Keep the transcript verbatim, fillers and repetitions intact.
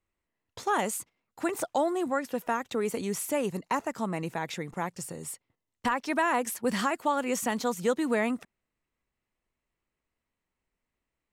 Plus, Quince only works with factories that use safe and ethical manufacturing practices. Pack your bags with high-quality essentials you'll be wearing